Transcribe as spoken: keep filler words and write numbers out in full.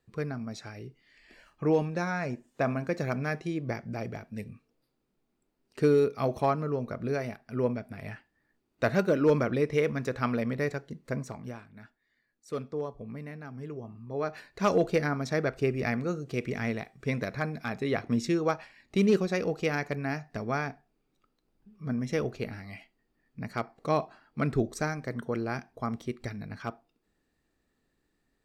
เพื่อนำมาใช้รวมได้แต่มันก็จะทำหน้าที่แบบใดแบบหนึ่งคือเอาค้อนมารวมกับเลื่อยอะรวมแบบไหนอะแต่ถ้าเกิดรวมแบบเละเทะมันจะทำอะไรไม่ได้ทั้งทั้งสองอย่างนะส่วนตัวผมไม่แนะนำให้รวมเพราะว่าถ้า โอ เค อาร์ มาใช้แบบ เค พี ไอ มันก็คือ เค พี ไอ แหละเพียงแต่ท่านอาจจะอยากมีชื่อว่าที่นี่เขาใช้ โอ เค อาร์ กันนะแต่ว่ามันไม่ใช่ โอ เค อาร์ ไงนะครับก็มันถูกสร้างกันคนละความคิดกันนะครับ